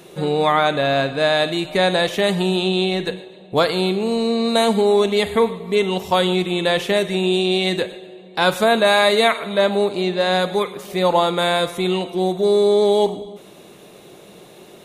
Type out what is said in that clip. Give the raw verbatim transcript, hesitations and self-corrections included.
هو على ذلك لشهيد وإنه لحب الخير لشديد أفلا يعلم إذا بعثر ما في القبور